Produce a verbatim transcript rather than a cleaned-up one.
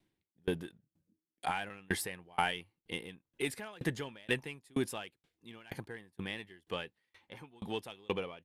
the, the I don't understand why. And it's kind of like the Joe Madden thing too. It's like, you know, not comparing the two managers, but and we'll, we'll talk a little bit about